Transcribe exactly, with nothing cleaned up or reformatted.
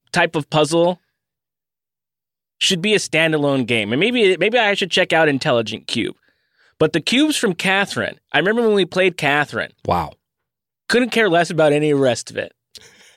type of puzzle should be a standalone game. And maybe maybe I should check out Intelligent Cube. But the cubes from Catherine, I remember when we played Catherine. Wow. Couldn't care less about any rest of it.